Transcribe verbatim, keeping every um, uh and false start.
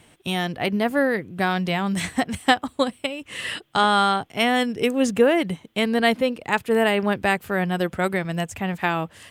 And I'd never gone down that, that way. Uh, and it was good. And then I think after that, I went back for another program. And that's kind of how